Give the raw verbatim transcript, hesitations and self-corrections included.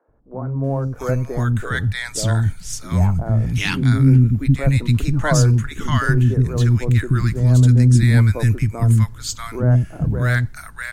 One more correct One more answer. correct answer. So, so yeah, uh, yeah uh, we do need to keep pressing pretty hard until we get really close to the exam, and then be more focused on rec. Uh, rec, uh, rec.